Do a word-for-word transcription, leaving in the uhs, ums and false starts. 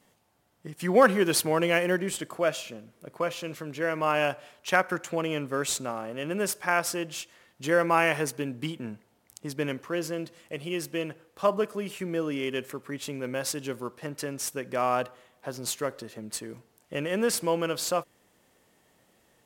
If you weren't here this morning, I introduced a question, a question from Jeremiah chapter twenty and verse nine. And in this passage, Jeremiah has been beaten, he's been imprisoned, and he has been publicly humiliated for preaching the message of repentance that God has instructed him to. And in this moment of suffering,